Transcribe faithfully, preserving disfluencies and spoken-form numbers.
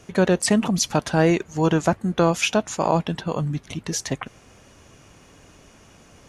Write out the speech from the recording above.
Träger der Zentrumspartei wurde Wattendorf Stadtverordneter und Mitglied des Tec.